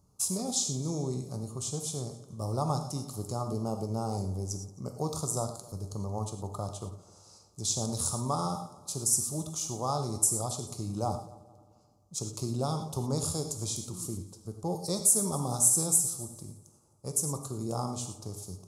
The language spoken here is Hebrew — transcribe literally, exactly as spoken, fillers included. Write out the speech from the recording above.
לפני השינוי, אני חושב שבעולם העתיק וגם בימי הביניים, וזה מאוד חזק בדקאמרון של בוקאצ'ו, זה שהנחמה של הספרות קשורה ליצירה של קהילה, של קהילה תומכת ושיתופית. ופה עצם המעשה הספרותי, עצם הקריאה המשותפת,